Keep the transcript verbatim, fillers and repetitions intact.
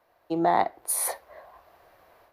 met